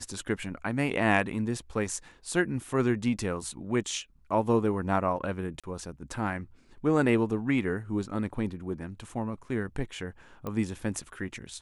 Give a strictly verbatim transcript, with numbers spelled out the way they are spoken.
description, I may add in this place certain further details which, although they were not all evident to us at the time, will enable the reader, who is unacquainted with them, to form a clearer picture of these offensive creatures.